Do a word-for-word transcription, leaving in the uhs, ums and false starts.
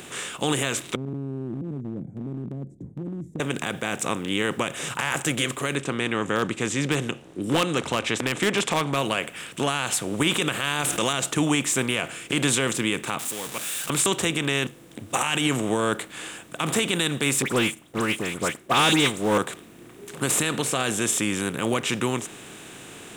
only has twenty-seven at-bats on the year, but I have to give credit to Manny Rivera because he's been one of the clutchest. And if you're just talking about like the last week and a half, the last two weeks, then yeah, he deserves to be a top four. But I'm still taking in body of work. I'm taking in basically three things, like body of work, the sample size this season, and what you're doing